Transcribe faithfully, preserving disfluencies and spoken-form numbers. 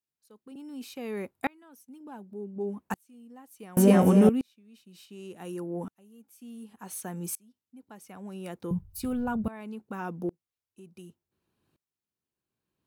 sọ pé nínú iṣẹ́ rẹ̀, Ernest nígbà gbogbo àti láti àwọn ọ̀nà oríṣiríṣi ṣe àyẹ̀wò ayé tí a sàmì sí nípasẹ̀ àwọn ìyàtọ̀ tí ó lágbára nípa ààbò èdè.